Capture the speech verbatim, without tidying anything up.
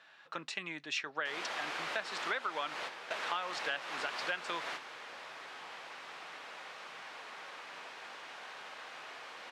continued the charade and confesses to everyone that Kyle's death was accidental.